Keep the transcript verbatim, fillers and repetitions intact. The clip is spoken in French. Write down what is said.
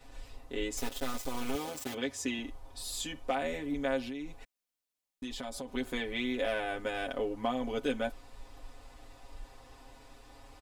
Et cette chanson-là, c'est vrai que c'est super imagé. Des chansons préférées à ma, aux membres de ma